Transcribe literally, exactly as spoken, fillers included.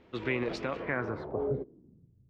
being at stock cars, I suppose.